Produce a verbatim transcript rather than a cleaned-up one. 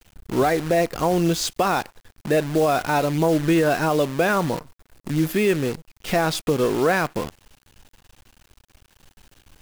right back on the spot. That boy out of Mobile, Alabama. You feel me? Casper the Rapper.